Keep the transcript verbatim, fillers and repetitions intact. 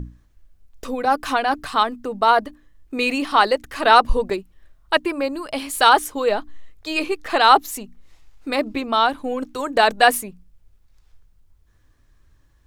ਥੋੜ੍ਹਾ ਖਾਣਾ ਖਾਣ ਤੋਂ ਬਾਅਦ ਮੇਰੀ ਹਾਲਤ ਖ਼ਰਾਬ ਹੋ ਗਈ ਅਤੇ ਮੈਨੂੰ ਅਹਿਸਾਸ ਹੋਇਆ ਕੀ ਇਹ ਖ਼ਰਾਬ ਸੀ। ਮੈਂ ਬਿਮਾਰ ਹੋਣ ਤੋਂ ਡਰਦਾ ਸੀ।